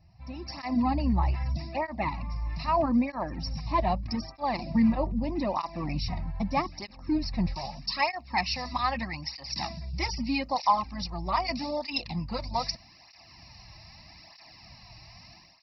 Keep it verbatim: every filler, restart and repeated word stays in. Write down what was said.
daytime running lights, airbags, power mirrors, head-up display, remote window operation, adaptive cruise control, tire pressure monitoring system. This vehicle offers reliability and good looks